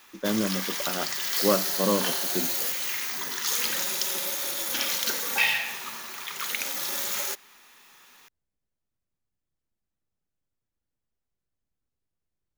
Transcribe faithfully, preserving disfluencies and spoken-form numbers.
فاهم لما تبقى وقت فراغك وكده.